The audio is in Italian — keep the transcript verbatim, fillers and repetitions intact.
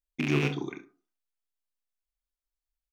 i giocatori.